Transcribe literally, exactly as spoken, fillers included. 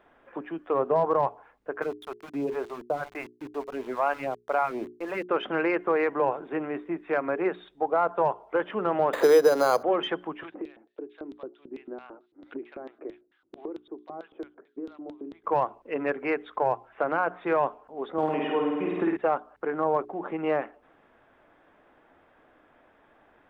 počutilo dobro, takrat so tudi rezultati izobraževanja pravi. Letošnje leto je bilo z investicijami res bogato. Računamo seveda na boljše počutje, predvsem pa tudi na prihranke. V vrtcu Palček delamo veliko energetsko sanacijo, v osnovni šoli Bistrica, prenova kuhinje.